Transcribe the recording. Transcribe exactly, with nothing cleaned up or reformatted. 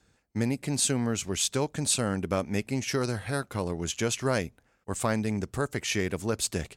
many consumers were still concerned about making sure their hair color was just right or finding the perfect shade of lipstick.